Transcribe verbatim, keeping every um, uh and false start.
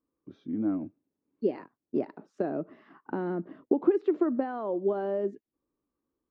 you know. Yeah, yeah. So, um, well, Christopher Bell was